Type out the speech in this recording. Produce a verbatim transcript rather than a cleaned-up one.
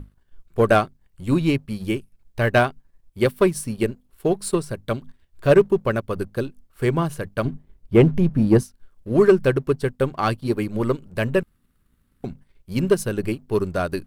POTA, UAPA, தடா, FICN, POCSO சட்டம், கருப்பு பண பதுக்கல், ஃபெமா சட்டம், என்டிபிஎஸ், ஊழல் தடுப்புச் சட்டம் ஆகியவை மூலம் தண்டனை இந்த சலுகை பொருந்தாது.